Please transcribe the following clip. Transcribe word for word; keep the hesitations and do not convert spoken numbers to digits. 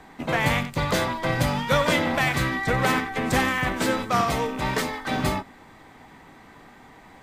Back, going back to rockin' times of old.